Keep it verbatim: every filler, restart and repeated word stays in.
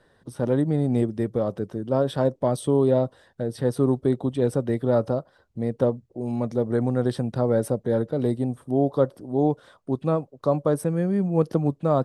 Salary भी नहीं दे दे पाते थे। ला शायद पाँच सौ या छः सौ रुपये कुछ ऐसा देख रहा था मैं तब। वो मतलब रेमुनरेशन था वैसा प्लेयर का, लेकिन वो कट वो उतना कम पैसे में भी मतलब उतना